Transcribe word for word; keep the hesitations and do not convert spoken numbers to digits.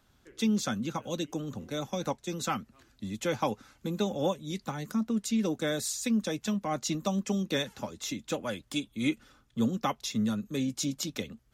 精神以及我哋共同嘅開拓精神，而最後令到我以大家都知道嘅星際爭霸戰當中嘅台詞作為結語，勇踏前人未知之境。